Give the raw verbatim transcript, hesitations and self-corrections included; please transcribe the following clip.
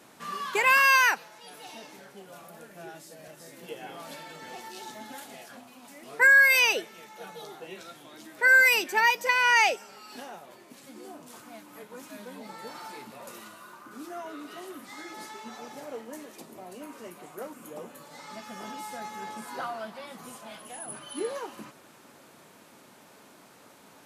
Get up! Hurry! Hurry! Tight, tight! You know, you only three, Steve. We got a limit my intake of rodeo. Because when he starts to install a dance, he can't go. Yeah.